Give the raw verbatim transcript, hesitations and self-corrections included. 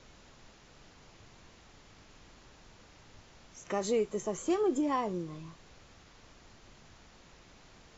Скажи, ты совсем идеальная?